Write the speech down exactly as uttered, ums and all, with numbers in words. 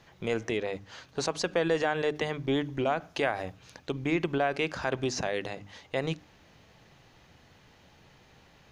मिलती रहे। तो सबसे पहले जान लेते हैं वीड ब्लॉक क्या है। तो वीड ब्लॉक एक हर्बिसाइड है, यानी